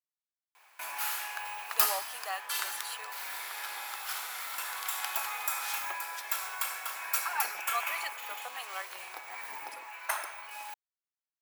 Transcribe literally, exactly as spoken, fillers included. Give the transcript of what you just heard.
The Walking Dead, você assistiu? Ah, não acredito, porque eu também larguei.